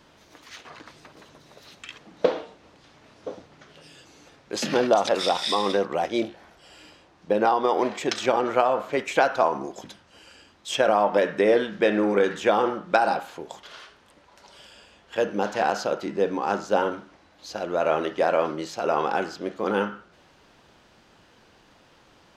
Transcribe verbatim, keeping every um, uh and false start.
بسم الله الرحمن الرحیم. به نام اون که جان را فکرت آموخت، چراغ دل به نور جان برافروخت. خدمت اساتید معظم، سروران گرامی سلام عرض می کنم.